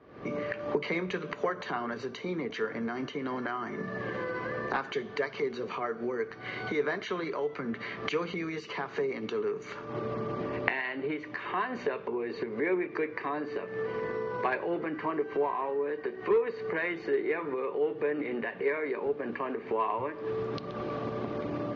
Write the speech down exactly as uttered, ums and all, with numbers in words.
who came to the port town as a teenager in nineteen oh nine. After decades of hard work, he eventually opened Joe Huey's Cafe in Duluth. And his concept was a very good concept. By open twenty-four hours, the first place ever opened in that area, open twenty-four hours.